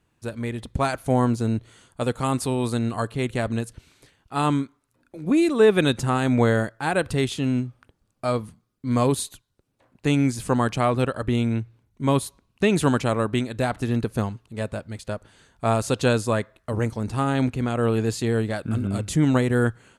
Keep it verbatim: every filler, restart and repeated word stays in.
that made it to platforms and other consoles and arcade cabinets. Um, we live in a time where adaptation of most things from our childhood are being most things from our childhood are being adapted into film. You got that mixed up, uh, such as like A Wrinkle in Time came out earlier this year. You got mm-hmm. a, a Tomb Raider